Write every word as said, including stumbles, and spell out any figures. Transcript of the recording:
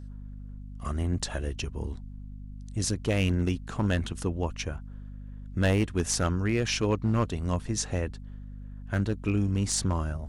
unintelligible, is again the comment of the watcher, made with some reassured nodding of his head and a gloomy smile.